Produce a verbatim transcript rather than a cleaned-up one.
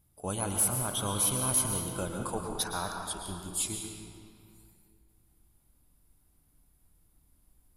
国亚利桑那州希拉县的一个人口普查指定地区。